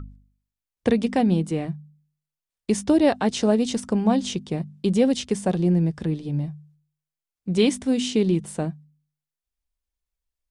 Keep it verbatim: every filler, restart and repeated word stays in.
Трагикомедия. История о человеческом мальчике и девочке с орлиными крыльями. Действующие лица.